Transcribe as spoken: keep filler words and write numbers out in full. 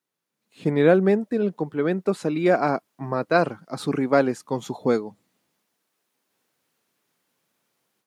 Generalmente en el complemento salía a "matar" a sus rivales con su juego.